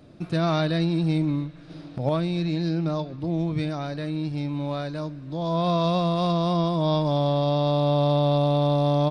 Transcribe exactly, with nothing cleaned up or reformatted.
عليهم غير المغضوب عليهم ولا الضالين